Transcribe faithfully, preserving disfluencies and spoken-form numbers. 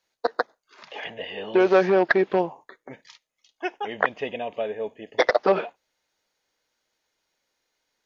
They're in the hills. They're the hill people. We've been taken out by the hill people. The